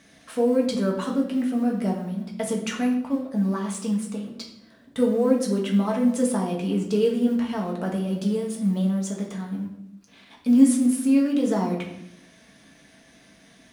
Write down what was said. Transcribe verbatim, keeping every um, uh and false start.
forward to the Republican form of government as a tranquil and lasting state, towards which modern society is daily impelled by the ideas and manners of the time, and who sincerely desired